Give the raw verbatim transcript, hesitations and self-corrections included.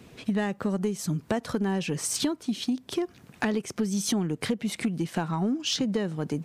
Il va accorder son patronage scientifique à l'exposition Le Crépuscule des pharaons, chef-d'œuvre des